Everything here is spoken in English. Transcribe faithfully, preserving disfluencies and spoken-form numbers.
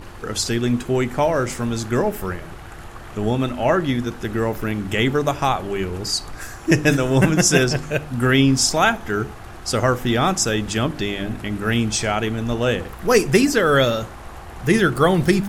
of stealing toy cars from his girlfriend. The woman argued that the girlfriend gave her the Hot Wheels, and the woman says Green slapped her, so her fiance jumped in and Green shot him in the leg. Wait, these are uh, these are grown people.